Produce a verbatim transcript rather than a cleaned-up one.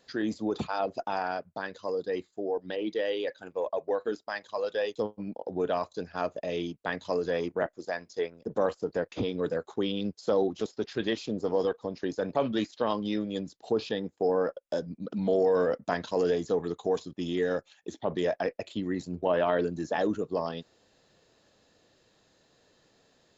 countries would have a bank holiday for May Day, a kind of a, a workers' bank holiday. Some would often have a bank holiday representing the birth of their king or their queen. So just the traditions of other countries, and probably strong unions pushing for uh, more bank holidays over the course of the year, is probably a, a key reason why Ireland is out of line.